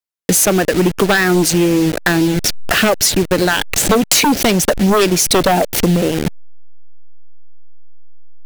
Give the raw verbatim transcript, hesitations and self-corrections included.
is somewhere that really grounds you and helps you relax. There were two things that really stood out for me.